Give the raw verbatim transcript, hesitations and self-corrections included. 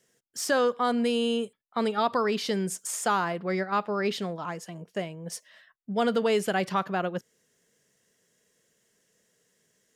So on the on the operations side, where you're operationalizing things, one of the ways that I talk about it with